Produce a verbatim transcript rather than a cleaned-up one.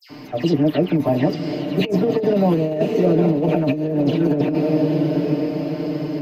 அப்படி ட்ரை பண்ணி பாருங்க. இப்போ நம்ம நம்ம ஓப்பன் நம்ம